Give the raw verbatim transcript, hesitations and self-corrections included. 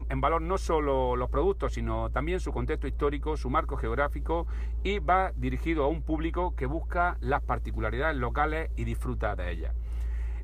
en valor no solo los productos, sino también su contexto histórico, su marco geográfico, y va dirigido a un público que busca las particularidades locales y disfruta de ellas.